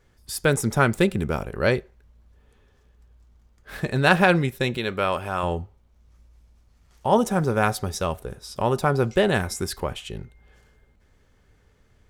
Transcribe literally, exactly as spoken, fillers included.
spend some time thinking about it, right? And that had me thinking about how all the times I've asked myself this, all the times I've been asked this question,